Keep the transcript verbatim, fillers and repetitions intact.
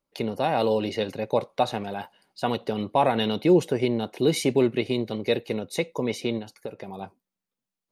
kerkinud ajalooliselt rekordtasemele. Samuti on paranenud juustuhinnad, lõssipulbri hind on kerkinud sekkumishinnast kõrgemale.